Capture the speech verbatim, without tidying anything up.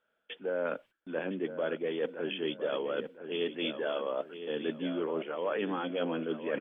لە لە هەندێک بارگایە پەژەی داوە هێزەی داوە لە دیوی ڕۆژاوە ئێمە ئاگامان لە زیان